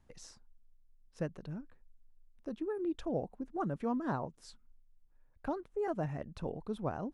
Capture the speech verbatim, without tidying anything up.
this," said the duck, "that you only talk with one of your mouths. Can't the other head talk as well?"